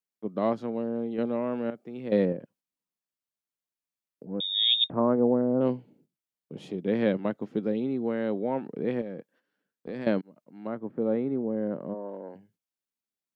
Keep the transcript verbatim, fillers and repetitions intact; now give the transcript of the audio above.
Dawson wearing Under Armour. I think he had Tonga wearing them. But shit, they had Michael Fellaini wearing warm. They had they had Michael Fellaini wearing um